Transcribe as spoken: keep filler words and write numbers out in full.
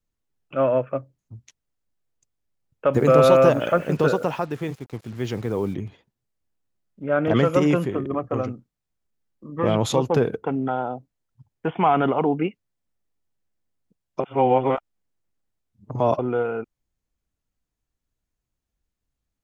اه اه فاهم. طب طب انت وصلت آه، مش انت حاسس. وصلت لحد فين في في الفيجن كده؟ قول لي يعني عملت شغال ايه في تنسز البروجكت. مثلا. يعني بروجكت مثلا وصلت. كان آه، تسمع عن الار او بي. هو اه.